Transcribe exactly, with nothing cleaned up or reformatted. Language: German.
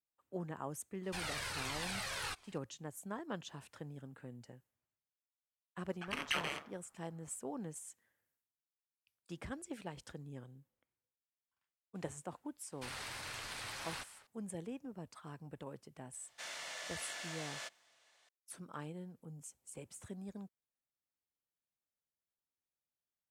ohne Ausbildung und Erfahrung die deutsche Nationalmannschaft trainieren könnte. Aber die Mannschaft ihres kleinen Sohnes, die kann sie vielleicht trainieren. Und das ist auch gut so. Auf unser Leben übertragen bedeutet das, dass wir zum einen uns selbst trainieren